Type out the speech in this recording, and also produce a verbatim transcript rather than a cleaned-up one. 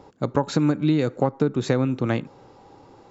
approximately a quarter to seven tonight.